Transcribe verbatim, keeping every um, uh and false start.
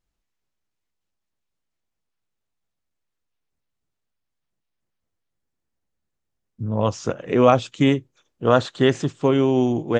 Nossa, eu acho que eu acho que esse foi o, o